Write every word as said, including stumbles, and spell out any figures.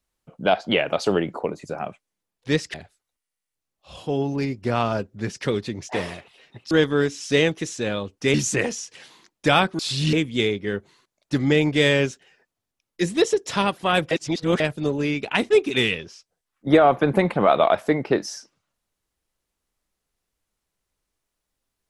that's yeah, that's a really good quality to have. This holy God, this coaching staff: Rivers, Sam Cassell, Davis, Doc Dave Yeager, Dominguez. Is this a top five staff in the league? I think it is. Yeah, I've been thinking about that. I think it's